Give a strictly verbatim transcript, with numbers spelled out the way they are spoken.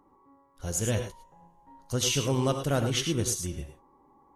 Хәзрәт, кыз чыгынлап тора, нишлибез, диде.